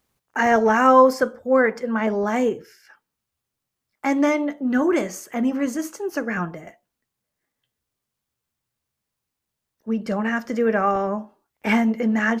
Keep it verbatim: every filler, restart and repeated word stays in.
I allow support in my life. And then notice any resistance around it. We don't have to do it all. And imagine